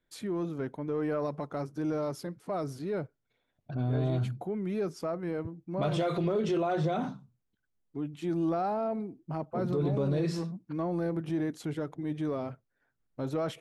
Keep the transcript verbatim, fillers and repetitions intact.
delicioso, velho. Quando eu ia lá pra casa dele, ela sempre fazia e a gente Ah, comia, sabe? É, mas Mano, já comeu de lá já? o de lá, O rapaz, eu do não libanês? lembro, não lembro direito se eu já comi de lá. Mas eu acho